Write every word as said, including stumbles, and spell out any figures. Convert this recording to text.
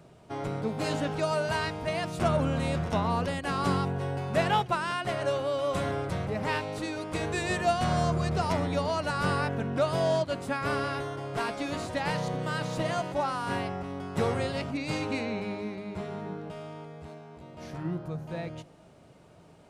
The wheels of your life, they're slowly falling off, little by little. You have to give it all with all your life and all the time. I just ask myself why you're really here. True perfection.